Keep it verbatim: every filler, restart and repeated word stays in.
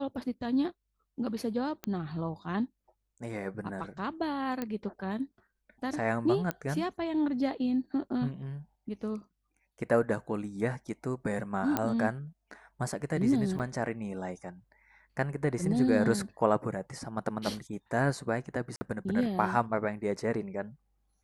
kalau pas ditanya nggak bisa jawab. Nah, lo kan, Iya apa bener. kabar gitu kan? Ntar Sayang nih banget kan? siapa yang ngerjain? Heeh, Mm-mm. gitu. Kita udah kuliah gitu, bayar mahal Mm-mm, kan? Masa kita di sini bener, cuma cari nilai kan? Kan kita di sini juga harus bener. kolaboratif sama teman-teman kita supaya kita bisa benar-benar Iya, paham apa yang diajarin kan?